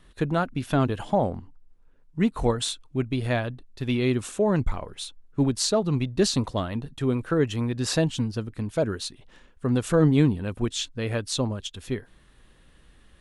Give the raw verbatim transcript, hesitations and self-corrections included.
could not be found at home, recourse would be had to the aid of foreign powers, who would seldom be disinclined to encouraging the dissensions of a confederacy, from the firm union of which they had so much to fear.